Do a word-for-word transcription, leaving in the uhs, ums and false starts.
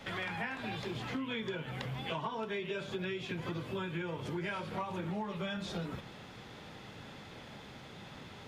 Manhattan is truly the, the holiday destination for the Flint Hills. We have probably more events than